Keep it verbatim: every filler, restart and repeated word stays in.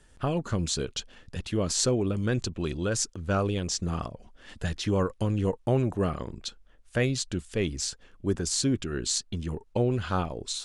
How comes it that you are so lamentably less valiant now, that you are on your own ground, face to face with the suitors in your own house?